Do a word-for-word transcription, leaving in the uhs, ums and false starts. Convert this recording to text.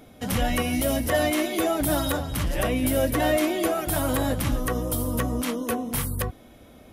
जाइयो जाइयो ना जाइयो जाइयो ना तू।